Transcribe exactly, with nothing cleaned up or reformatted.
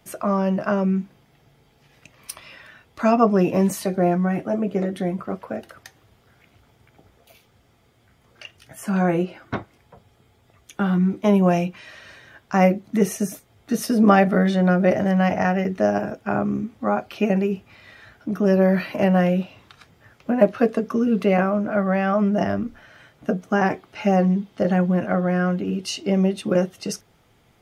on um, probably Instagram, right? Let me get a drink real quick. Sorry. Um, anyway, I this is this is my version of it, and then I added the um, rock candy glitter, and I when I put the glue down around them, the black pen that I went around each image with just